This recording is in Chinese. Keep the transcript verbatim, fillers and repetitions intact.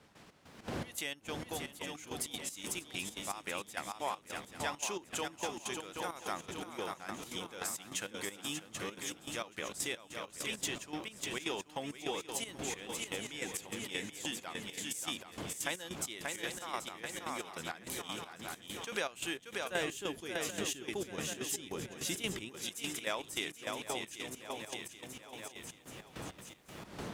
日前，中共总书记习近平发表讲话，讲述中共这个大党独有难题的形成原因和主要表现，并指出，唯有通过健全全面从严治党体系，才能解决大党原有的难题。就表示，在社会形势不稳时期，习近平已经了解中共